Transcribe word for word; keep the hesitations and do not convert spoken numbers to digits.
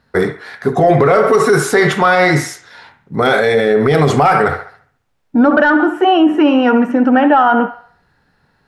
Porque com o branco você se sente mais, ma- é, menos magra? No branco, sim, sim, eu me sinto melhor.